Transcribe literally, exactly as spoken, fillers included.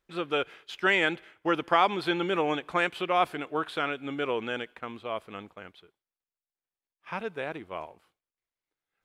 of the strand where the problem is in the middle, and it clamps it off and it works on it in the middle, and then it comes off and unclamps it. How did that evolve?